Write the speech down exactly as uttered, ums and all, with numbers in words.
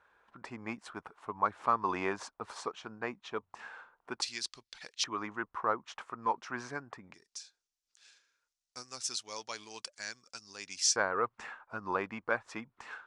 he meets with from my family is of such a nature that he is perpetually reproached for not resenting it. And that as well by Lord M and Lady Sarah and Lady Betty,